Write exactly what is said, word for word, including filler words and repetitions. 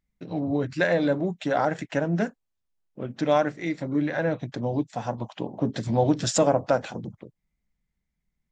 وتلاقي ان ابوك عارف الكلام ده. قلت له عارف ايه؟ فبيقول لي انا كنت موجود في حرب اكتوبر، كنت في موجود في الثغره بتاعت حرب اكتوبر.